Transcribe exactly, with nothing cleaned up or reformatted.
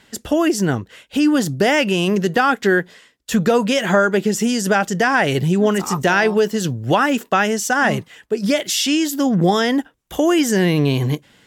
poison them. He was begging the doctor to go get her because he's about to die and he That's wanted awful. to die with his wife by his side. Mm. But yet she's the one poisoning him.